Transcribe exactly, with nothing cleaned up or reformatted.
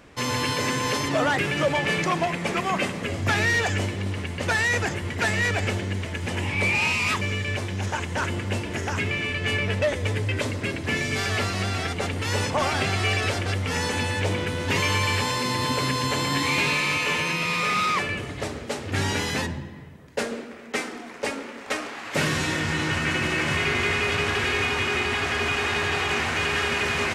All right, come on, come on, come on. Baby, baby, baby. All right.